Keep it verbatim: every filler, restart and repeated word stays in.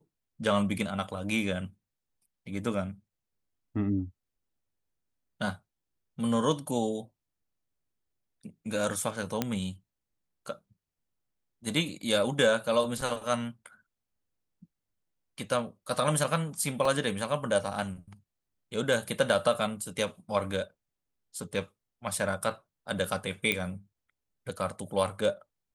jangan bikin anak lagi kan, kayak gitu kan. Mm-mm. Nah, menurutku nggak harus vasektomi. Ka- Jadi ya udah, kalau misalkan kita katakan misalkan simpel aja deh, misalkan pendataan. Ya udah kita data kan setiap warga, setiap masyarakat ada K T P kan, ada kartu keluarga.